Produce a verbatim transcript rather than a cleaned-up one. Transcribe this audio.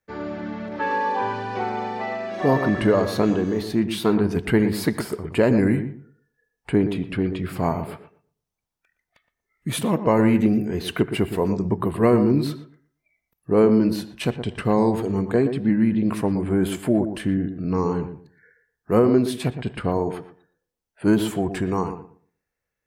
Welcome to our Sunday message, Sunday the twenty-sixth of January, twenty twenty-five. We start by reading a scripture from the book of Romans, Romans chapter twelve, and I'm going to be reading from verse four to nine. Romans chapter twelve, verse four to nine.